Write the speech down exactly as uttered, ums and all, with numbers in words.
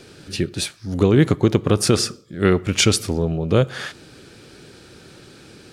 То есть в голове какой-то процесс предшествовал ему, да.